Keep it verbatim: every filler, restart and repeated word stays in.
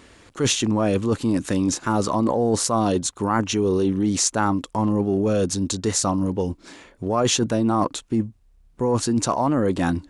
Christian way of looking at things has on all sides gradually re-stamped honourable words into dishonourable. Why should they not be brought into honour again?